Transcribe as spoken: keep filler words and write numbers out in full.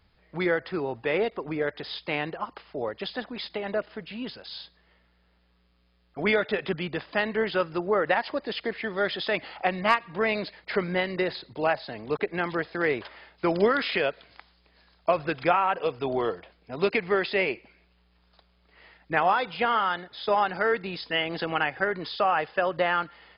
We are to obey it, but we are to stand up for it, just as we stand up for Jesus. We are to, to be defenders of the Word. That's what the Scripture verse is saying, and that brings tremendous blessing. Look at number three, the worship of the God of the Word. Now look at verse eight. Now I, John, saw and heard these things, and when I heard and saw, I fell down